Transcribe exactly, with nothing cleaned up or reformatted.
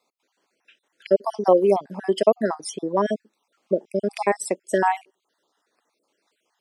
佢個老人去左牛池灣木屋街食齋